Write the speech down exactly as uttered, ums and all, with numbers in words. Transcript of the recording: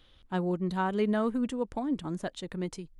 I wouldn't hardly know who to appoint on such a committee.